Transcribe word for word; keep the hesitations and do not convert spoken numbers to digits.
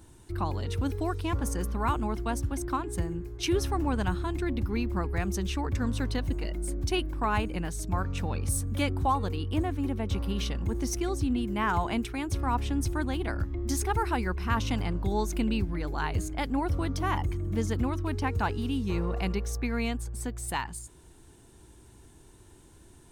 College with four campuses throughout Northwest Wisconsin. Choose from more than one hundred degree programs and short-term certificates. Take pride in a smart choice. Get quality, innovative education with the skills you need now and transfer options for later. Discover how your passion and goals can be realized at Northwood Tech. Visit northwood tech dot e d u and experience success.